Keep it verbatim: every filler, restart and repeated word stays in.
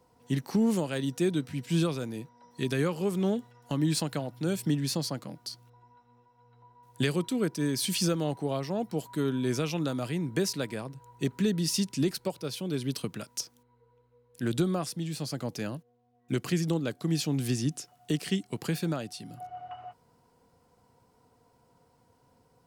Il couve en réalité depuis plusieurs années. Et d'ailleurs, revenons en mille huit cent quarante-neuf mille huit cent cinquante. Les retours étaient suffisamment encourageants pour que les agents de la marine baissent la garde et plébiscitent l'exportation des huîtres plates. Le deux mars mille huit cent cinquante et un, le président de la commission de visite écrit au préfet maritime.